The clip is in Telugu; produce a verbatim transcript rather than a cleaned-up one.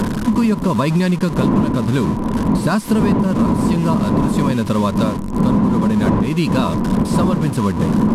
పుట్టుక యొక్క వైజ్ఞానిక కల్పన కథలు శాస్త్రవేత్త రహస్యంగా అదృశ్యమైన తర్వాత కనుగొనబడిన డైరీగా సమర్పించబడ్డాయి.